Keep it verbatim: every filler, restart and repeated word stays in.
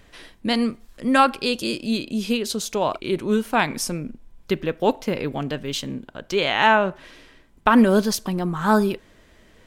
Men nok ikke i, i helt så stor et udfang, som det bliver brugt her i WandaVision. Og det er bare noget, der springer meget i